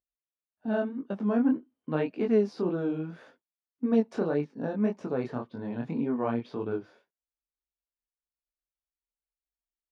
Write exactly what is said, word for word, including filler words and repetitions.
Um, at the moment, like it is sort of mid to late, uh, mid to late afternoon. I think you arrived sort of